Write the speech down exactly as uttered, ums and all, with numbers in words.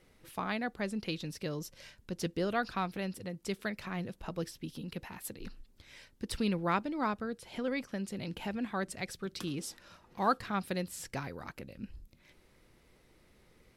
refine our presentation skills, but to build our confidence in a different kind of public speaking capacity. Between Robin Roberts, Hillary Clinton, and Kevin Hart's expertise, our confidence skyrocketed.